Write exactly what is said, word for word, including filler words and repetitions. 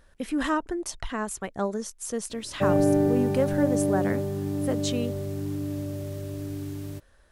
"If you happen to pass my eldest sister's house, will you give her this letter?" said she.